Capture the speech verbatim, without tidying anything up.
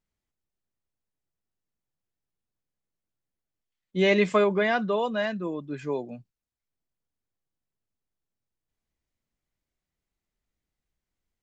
E ele foi o ganhador, né, do, do jogo.